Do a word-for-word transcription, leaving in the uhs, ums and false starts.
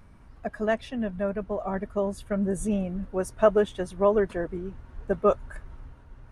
A collection of notable articles from the zine was published as Roller Derby: The Book.